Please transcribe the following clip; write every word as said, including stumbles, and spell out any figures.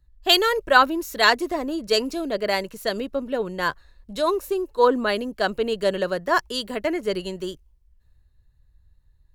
Henan province రాజధాని Zhengzhou నగరానికి సమీపంలో ఉన్న జోంగ్సింగ్ కోల్ మైనింగ్ కంపెనీ గనుల వద్ద ఈ ఘటన జరిగింది.